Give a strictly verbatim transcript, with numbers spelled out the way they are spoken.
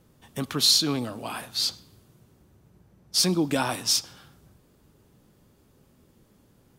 and pursuing our wives. Single guys,